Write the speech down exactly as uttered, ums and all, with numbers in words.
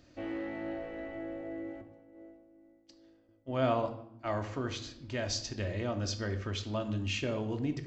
Well, our first guest today on this very first London show will need to